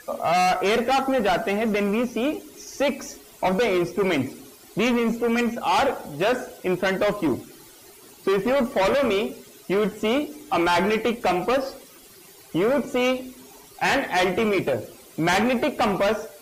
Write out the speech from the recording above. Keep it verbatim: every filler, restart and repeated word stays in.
Aircraft में जाते हैं, then we C six of the instruments. These instruments are just in front of you. So if you would follow me, you would see a magnetic compass, you would see an altimeter. Magnetic compass